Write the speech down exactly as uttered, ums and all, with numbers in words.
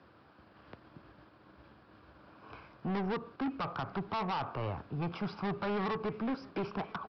Ну вот ты пока туповатая. Я чувствую, по Европе плюс песня